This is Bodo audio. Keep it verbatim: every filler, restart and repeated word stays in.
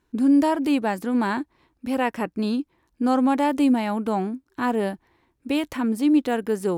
धुन्धार दैबाज्रुमा भेड़ाघाटनि नर्मदा दैमायाव दं आरो बे थामजि मिटार गोजौ।